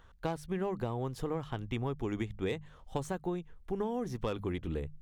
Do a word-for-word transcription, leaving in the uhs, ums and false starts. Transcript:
কাশ্মীৰৰ গাঁও অঞ্চলৰ শান্তিময় পৰিৱেশটোৱে সঁচাকৈ পুনৰ জীপাল কৰি তোলে।